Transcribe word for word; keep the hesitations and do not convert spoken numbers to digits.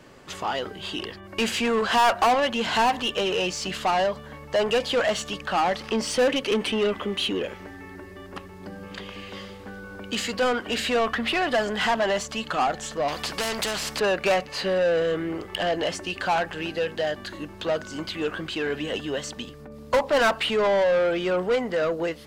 file here. If you have already have the A A C file, then get your S D card, insert it into your computer. If you don't, if your computer doesn't have an S D card slot, then just uh, get um, an S D card reader that plugs into your computer via U S B. Open up your your window with